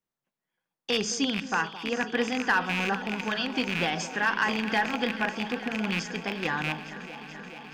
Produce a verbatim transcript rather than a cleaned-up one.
Essi infatti rappresentavano la componente di destra all'interno del Partito Comunista Italiano.